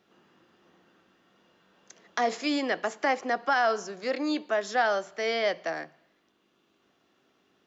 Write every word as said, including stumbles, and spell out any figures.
афина поставь на паузу верни пожалуйста это